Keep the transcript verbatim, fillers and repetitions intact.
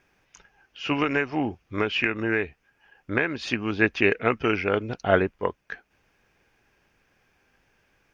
Souvenez-vous, monsieur Muet, même si vous étiez un peu jeune à l'époque.